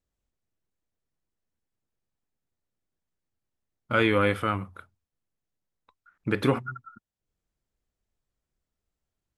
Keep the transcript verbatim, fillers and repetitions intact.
ايوه ايوه فاهمك. بتروح.